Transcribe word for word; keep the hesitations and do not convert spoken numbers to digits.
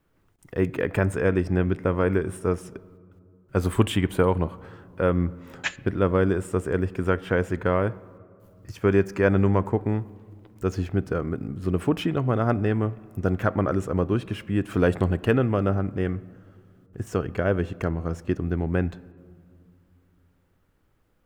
Ey, g ganz ehrlich, ne, mittlerweile ist das also Fuji gibt's ja auch noch. Ähm, mittlerweile ist das ehrlich gesagt scheißegal. Ich würde jetzt gerne nur mal gucken, dass ich mit der mit so 'ne Fuji noch mal in der Hand nehme und dann hat man alles einmal durchgespielt, vielleicht noch 'ne Canon mal in der Hand nehmen. Ist doch egal, welche Kamera, es geht um den Moment.